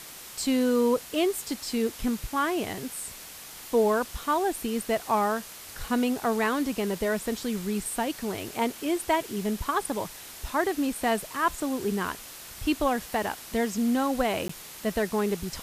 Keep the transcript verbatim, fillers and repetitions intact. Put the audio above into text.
to institute compliance for policies that are coming around again, that they're essentially recycling. And is that even possible? Part of me says absolutely not. People are fed up. There's no way that they're going to be